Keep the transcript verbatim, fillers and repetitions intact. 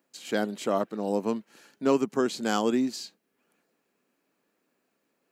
Shannon Sharpe and all of them, know the personalities.